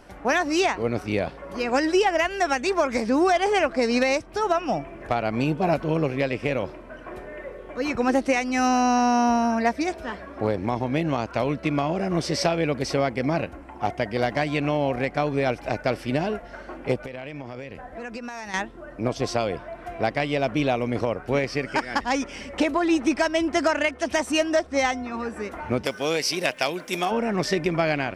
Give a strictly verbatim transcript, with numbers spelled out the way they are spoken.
Buenos días. Buenos días. Llegó el día grande para ti, porque tú eres de los que vive esto, vamos. Para mí, para todos los rialejeros. Oye, ¿cómo está este año la fiesta? Pues más o menos, hasta última hora no se sabe lo que se va a quemar. Hasta que la calle no recaude hasta el final, esperaremos a ver. ¿Pero quién va a ganar? No se sabe. La calle La Pila a lo mejor, puede ser que gane. Ay, qué políticamente correcto está siendo este año, José. No te puedo decir, hasta última hora no sé quién va a ganar.